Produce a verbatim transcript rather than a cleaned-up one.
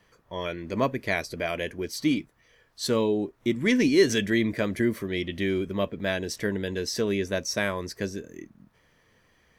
on the Muppet Cast about it with Steve. So it really is a dream come true for me to do the Muppet Madness tournament, as silly as that sounds, because